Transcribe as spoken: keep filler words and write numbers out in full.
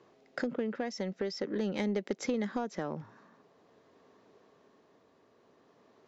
Conquering Crescent, First Link, and the Patina Hotel.